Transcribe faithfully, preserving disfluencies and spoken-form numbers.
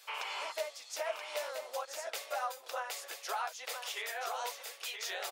You're vegetarian, what is it about plants that drives you to kill? Eat